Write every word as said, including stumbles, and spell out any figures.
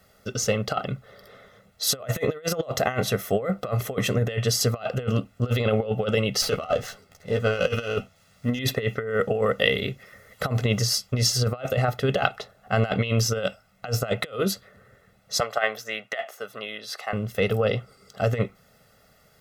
at the same time. So I think there is a lot to answer for, but unfortunately they're just survive. They're living in a world where they need to survive. If a, if a newspaper or a company just needs to survive, they have to adapt. And that means that as that goes, sometimes the depth of news can fade away. I think